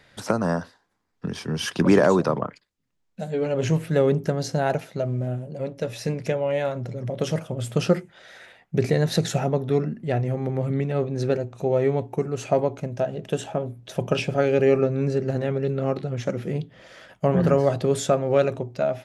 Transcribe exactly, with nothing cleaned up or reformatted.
سنة يعني، مش مش كبيرة 12 قوي سنة. طبعا. ايوه انا بشوف لو انت مثلا عارف، لما لو انت في سن كام معين عند ال اربعتاشر خمستاشر، بتلاقي نفسك صحابك دول يعني هم مهمين قوي بالنسبه لك. هو يومك كله صحابك، انت بتصحى ما بتفكرش في حاجه غير يلا ننزل اللي هنعمل ايه النهارده مش عارف ايه. اول ما مم. تروح تبص على موبايلك وبتاع.